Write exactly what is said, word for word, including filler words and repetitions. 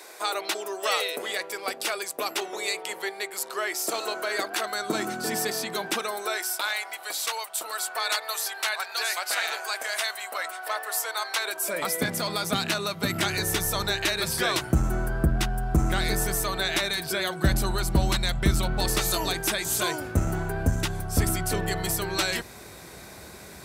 How to move the rock, yeah. We acting like Kelly's block, but we ain't giving niggas grace. Told her, babe, I'm coming late. She said she gon' put on lace. I ain't even show up to her spot, I know she mad today. My chain look like a heavyweight, five percent I meditate. I stand tall as I elevate, got incense on the edit J. Got incense on the edit J. I'm Gran Turismo in that Benzo, bossing up like Tay Tay. sixty-two, give me some leg.